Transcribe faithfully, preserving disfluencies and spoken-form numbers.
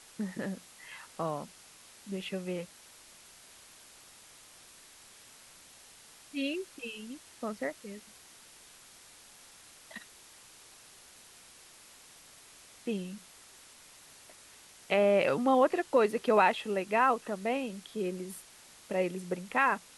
Ó, deixa eu ver. Sim, sim, com certeza. Sim. É, uma outra coisa que eu acho legal também, que eles, para eles brincar.